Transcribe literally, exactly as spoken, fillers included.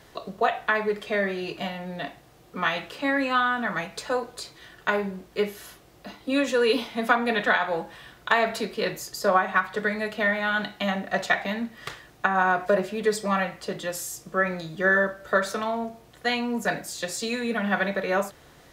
what I would carry in my carry-on or my tote. I, if, usually if I'm gonna travel, I have two kids, so I have to bring a carry-on and a check-in. Uh, but if you just wanted to just bring your personal things and it's just you, you don't have anybody else,